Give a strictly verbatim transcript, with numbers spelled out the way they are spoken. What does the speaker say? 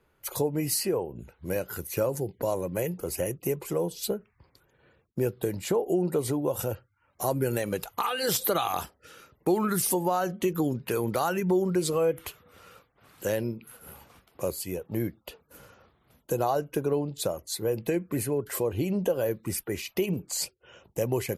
Die Kommission, merken Sie auch vom Parlament, was hat die beschlossen? Wir tun schon untersuchen, aber wir nehmen alles dran. Die Bundesverwaltung und, und alle Bundesräte. Dann passiert nichts. Der alte Grundsatz, wenn du etwas verhindern willst, etwas Bestimmtes, dann musst du